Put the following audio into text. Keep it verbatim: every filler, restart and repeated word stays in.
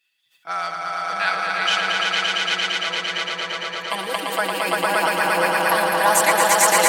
Um, an application. I'm looking for